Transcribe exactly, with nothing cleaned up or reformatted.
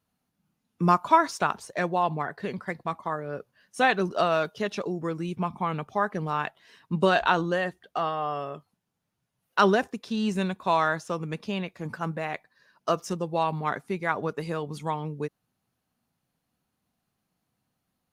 my car stops at Walmart. Couldn't crank my car up. So I had to uh, catch an Uber, leave my car in the parking lot. But I left uh, I left the keys in the car so the mechanic can come back up to the Walmart, figure out what the hell was wrong with